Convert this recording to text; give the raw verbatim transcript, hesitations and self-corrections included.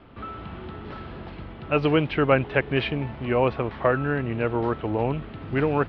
As a wind turbine technician, you always have a partner and you never work alone. We don't work